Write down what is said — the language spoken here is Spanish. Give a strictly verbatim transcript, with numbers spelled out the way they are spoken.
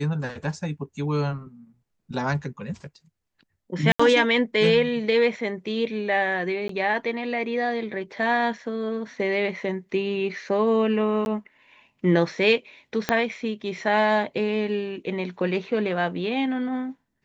en la casa y por qué, weón, la bancan con él, ¿cachai? O sea, no, obviamente eh, él debe sentir la, debe ya tener la herida del rechazo, se debe sentir solo, no sé, tú sabes si quizá él en el colegio le va bien o no.